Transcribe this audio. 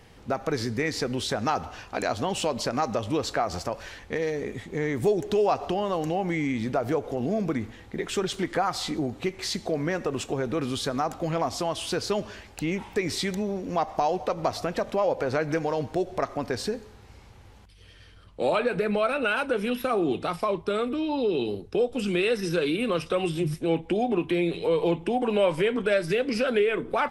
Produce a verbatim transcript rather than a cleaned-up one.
da presidência do Senado, aliás, não só do Senado, das duas casas, tal. É, é, voltou à tona o nome de Davi Alcolumbre. Queria que o senhor explicasse o que, que se comenta nos corredores do Senado com relação à sucessão, que tem sido uma pauta bastante atual, apesar de demorar um pouco para acontecer. Olha, demora nada, viu, Saul? Tá faltando poucos meses aí, nós estamos em outubro, tem outubro, novembro, dezembro, janeiro, quatro